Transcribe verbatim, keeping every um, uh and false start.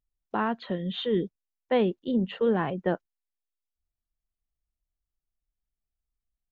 八成是被印出来的